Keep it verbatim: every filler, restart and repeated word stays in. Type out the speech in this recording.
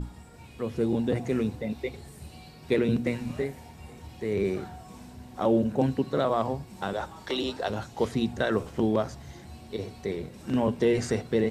Lo segundo es que lo intentes, que lo intentes, este, aún con tu trabajo, hagas clic, hagas cositas, lo subas, este, no te desesperes